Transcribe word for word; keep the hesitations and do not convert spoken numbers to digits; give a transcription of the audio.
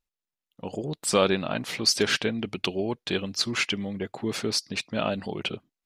Roth sah den Einfluss der Stände bedroht, deren Zustimmung der Kurfürst nicht mehr einholte.